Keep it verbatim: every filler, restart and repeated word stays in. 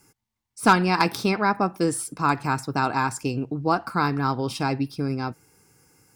Sonia, I can't wrap up this podcast without asking, what crime novel should I be queuing up?